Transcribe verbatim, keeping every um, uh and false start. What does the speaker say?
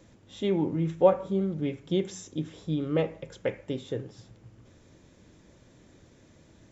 she would reward him with gifts if he met expectations